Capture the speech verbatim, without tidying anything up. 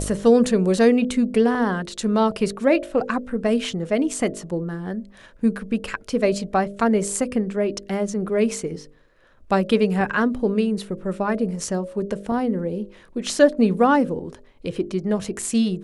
Sir Thornton was only too glad to mark his grateful approbation of any sensible man who could be captivated by Fanny's second-rate airs and graces, by giving her ample means for providing herself with the finery which certainly rivalled, if it did not exceed,